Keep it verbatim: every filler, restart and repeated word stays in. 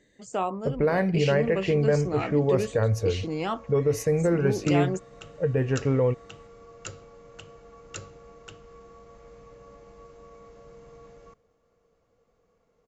A insanlarım var. planned İşinin United Kingdom başındasın issue abi. was Dürüst cancelled, işini yap. though the single Bu yani received a digital only.